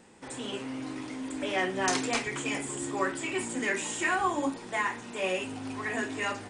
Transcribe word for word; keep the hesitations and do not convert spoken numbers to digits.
And uh, you have your chance to score tickets to their show that day. We're going to hook you up